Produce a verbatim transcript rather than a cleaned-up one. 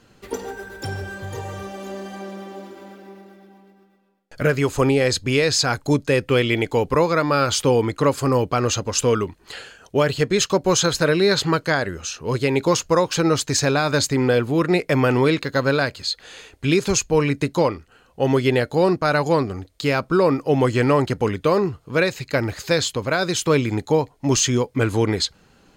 Ραδιοφωνία Ες Μπι Ες, ακούτε το ελληνικό πρόγραμμα, στο μικρόφωνο ο Πάνος Αποστόλου. Ο Αρχιεπίσκοπος Αυστραλίας Μακάριος, ο Γενικός Πρόξενος της Ελλάδας στην Μελβούρνη Εμμανουήλ Κακαβελάκης, πλήθος πολιτικών, ομογενειακών παραγόντων και απλών ομογενών και πολιτών βρέθηκαν χθες το βράδυ στο Ελληνικό Μουσείο Μελβούρνης.